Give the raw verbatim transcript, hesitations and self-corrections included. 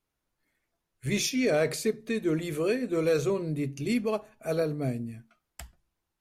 Vichy a accepté de livrer de la zone dite libre à l'Allemagne.